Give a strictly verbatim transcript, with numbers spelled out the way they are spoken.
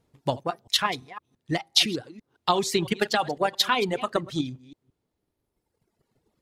บอกว่าใช่และเชื่อเอาสิ่งที่พระเจ้าบอกว่าใช่ในพระคัมภีร์